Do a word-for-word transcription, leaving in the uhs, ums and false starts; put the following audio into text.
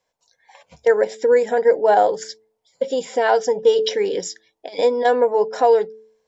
There were three hundred wells, fifty thousand date trees, and innumerable colored